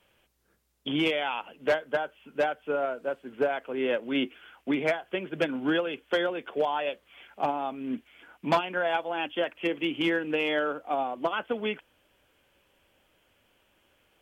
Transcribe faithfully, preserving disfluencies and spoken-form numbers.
Yeah, that, that's that's uh, that's exactly it. We we have things have been really fairly quiet. Um, minor avalanche activity here and there. Uh, lots of weeks.